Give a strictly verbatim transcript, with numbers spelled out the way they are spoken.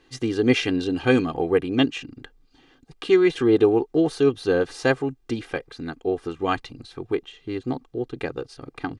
these omissions in Homer already mentioned, the curious reader will also observe several defects in that author's writings for which he is not altogether so accountable.